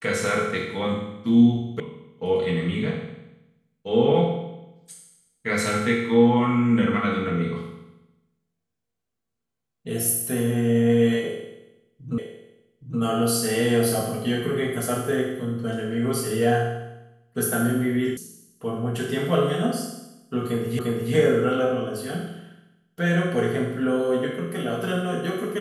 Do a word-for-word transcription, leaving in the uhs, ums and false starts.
casarte con tu o enemiga o casarte con la hermana de un amigo. Este, no lo sé, o sea, porque yo creo que casarte con tu enemigo sería, pues también vivir por mucho tiempo al menos, lo que, lo que llegue a durar la relación. Pero, por ejemplo, yo creo que la otra no, yo creo que